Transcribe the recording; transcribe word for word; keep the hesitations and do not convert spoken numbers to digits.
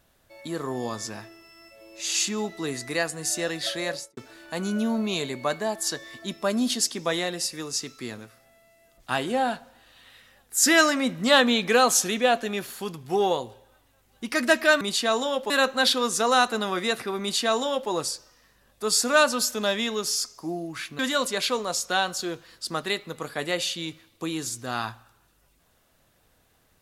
и роза. Щуплые, с грязной серой шерстью, они не умели бодаться и панически боялись велосипедов. А я целыми днями играл с ребятами в футбол. И когда камень мяча лопал, от нашего залатанного ветхого мяча лопалось, то сразу становилось скучно. Что делать, я шел на станцию смотреть на проходящие поезда.